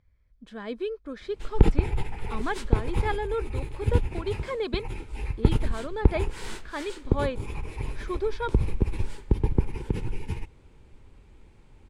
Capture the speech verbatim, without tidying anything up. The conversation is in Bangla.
ড্রাইভিং প্রশিক্ষক যে আমার গাড়ি চালানোর দক্ষতার পরীক্ষা নেবেন এই ধারণাটাই খানিক ভয়ের। শুধু সব